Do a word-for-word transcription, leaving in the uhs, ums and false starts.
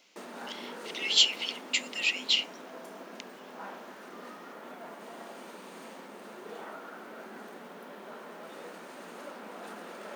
включи фильм чудо женщина